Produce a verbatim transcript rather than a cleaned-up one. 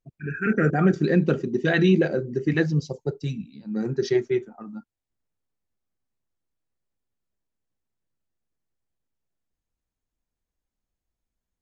الحركه اللي اتعملت في الانتر في الدفاع دي، لا ده في لازم صفقات تيجي، يعني انت شايف ايه في الحوار ده؟